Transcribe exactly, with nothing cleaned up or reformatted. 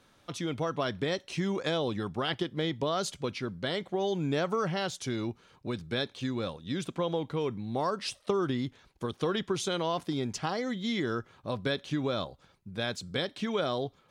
Brought to you in part by BetQL. Your bracket may bust, but your bankroll never has to with BetQL. Use the promo code March thirty for thirty percent off the entire year of BetQL. That's BetQL,